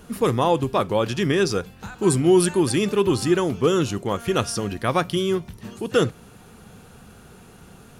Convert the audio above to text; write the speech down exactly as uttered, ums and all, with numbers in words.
informal do pagode de mesa, os músicos introduziram o banjo com afinação de cavaquinho, o tantã